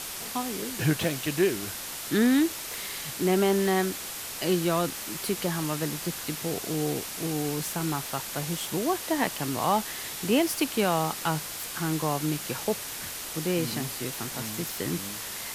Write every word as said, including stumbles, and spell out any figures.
Hur tänker du? Mm. Nej men eh, jag tycker han var väldigt duktig på att, att sammanfatta hur svårt det här kan vara. Dels tycker jag att han gav mycket hopp och det mm. känns ju fantastiskt mm. fint.